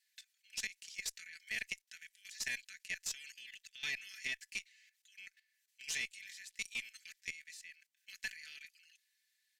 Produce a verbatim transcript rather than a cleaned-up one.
musiikkihistorian merkittävin vuosi sen takia, että se on ollut ainoa hetki, kun musiikillisesti innovatiivisin materiaali on ollut